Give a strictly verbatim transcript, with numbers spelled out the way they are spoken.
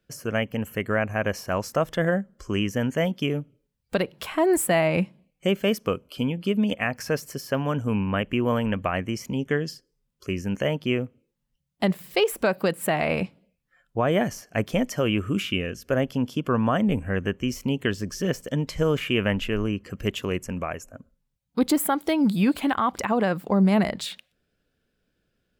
so that I can figure out how to sell stuff to her? Please and thank you. But it can say, hey, Facebook, can you give me access to someone who might be willing to buy these sneakers? Please and thank you. And Facebook would say, why, yes, I can't tell you who she is, but I can keep reminding her that these sneakers exist until she eventually capitulates and buys them. Which is something you can opt out of or manage.